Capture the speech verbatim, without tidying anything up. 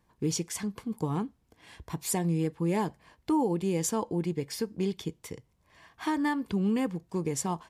외식 상품권, 밥상 위에 보약, 또 오리에서 오리백숙 밀키트, 하남 동래북국에서